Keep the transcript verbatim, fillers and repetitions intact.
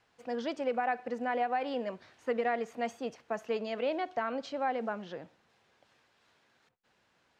Местных жителей барак признали аварийным, собирались сносить. В последнее время там ночевали бомжи.